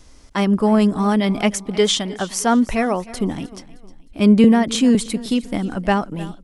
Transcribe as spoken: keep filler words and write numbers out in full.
I am going on an expedition of some peril tonight, and do not choose to keep them about me.